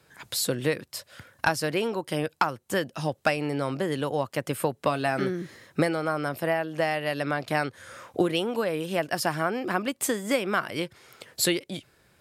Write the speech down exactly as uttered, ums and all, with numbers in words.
Absolut. Alltså Ringo kan ju alltid hoppa in i någon bil och åka till fotbollen mm. med någon annan förälder. Eller man kan... Och Ringo är ju helt... Alltså han, han blir tio i maj. Så